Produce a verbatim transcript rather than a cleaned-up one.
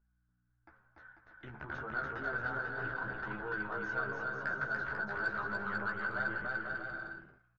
Impulsó la naturaleza, el cultivo y manzanos, transformó la economía nacional.